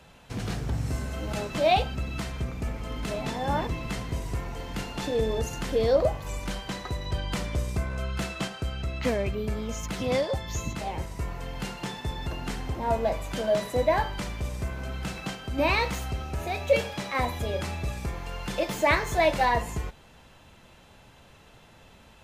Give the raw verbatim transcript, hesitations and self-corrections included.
Okay, there are two scoops, thirty scoops. There. Now let's close it up. Next, citric acid. It sounds like us.